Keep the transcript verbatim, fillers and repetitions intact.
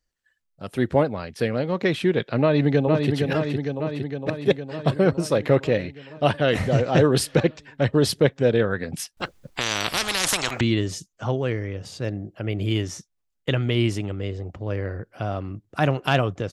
a three-point line, saying like, "Okay, shoot it. I'm not even going to not even going not even going not even going not even going." It's like, okay, I, I I respect I respect that arrogance. I mean, I think Embiid is hilarious, and I mean, he is an amazing, amazing player. Um, I don't I don't